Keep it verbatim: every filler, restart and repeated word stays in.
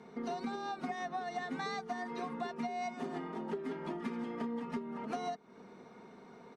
Tu nombre voy a mandarte un papel.